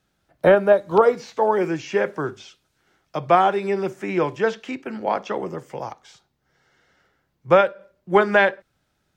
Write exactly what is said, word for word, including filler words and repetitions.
And that great story of the shepherds abiding in the field, just keeping watch over their flocks. But when that